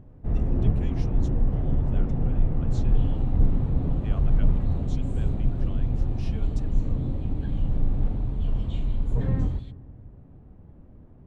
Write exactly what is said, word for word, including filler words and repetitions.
The indications were all that way, I said. The other hand, of course, it may have been crying from sheer temper.